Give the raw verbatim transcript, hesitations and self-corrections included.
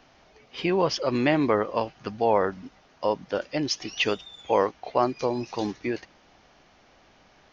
He was a member of the board of the Institute for Quantum Computing.